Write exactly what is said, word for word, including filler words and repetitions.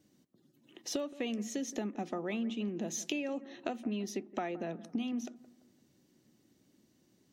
Solfaing's system of arranging the scale of music by the names